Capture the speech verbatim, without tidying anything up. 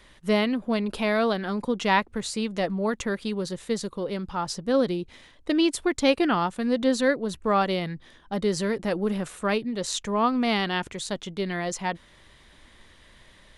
Then, when Carol and Uncle Jack perceived that more turkey was a physical impossibility, the meats were taken off and the dessert was brought in, a dessert that would have frightened a strong man after such a dinner as had